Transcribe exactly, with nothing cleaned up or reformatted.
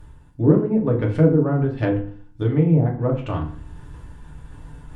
Whirling it like a feather round his head, the maniac rushed on.